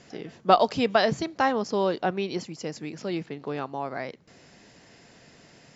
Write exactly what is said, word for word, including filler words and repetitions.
Safe. But okay, but at the same time also, I mean it's recess week, so you've been going out more, right?